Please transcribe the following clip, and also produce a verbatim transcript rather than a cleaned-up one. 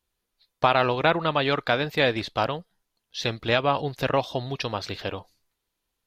Para lograr una mayor cadencia de disparo, se empleaba un cerrojo mucho más ligero.